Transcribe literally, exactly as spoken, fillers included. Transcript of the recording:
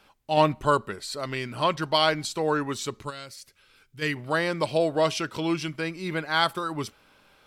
on purpose. I mean, Hunter Biden's story was suppressed. They ran the whole Russia collusion thing even after it was